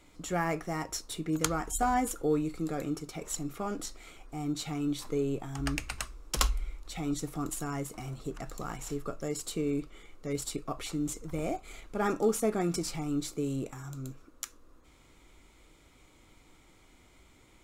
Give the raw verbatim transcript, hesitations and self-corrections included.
drag that to be the right size, or you can go into text and font and change the um, change the font size and hit apply. So you've got those two those two options there. But I'm also going to change the um,